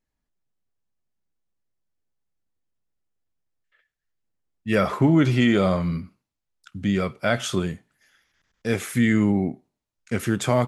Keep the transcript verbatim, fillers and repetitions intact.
Yeah, who would he um be up? Actually, if you if you're talking